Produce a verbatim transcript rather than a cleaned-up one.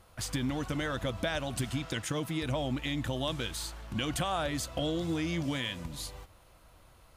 In North America battled to keep their trophy at home in Columbus. No ties, only wins.